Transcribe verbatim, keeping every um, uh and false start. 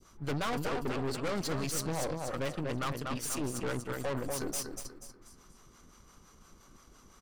The mouth opening was relatively small, preventing the mouth to be seen during performances.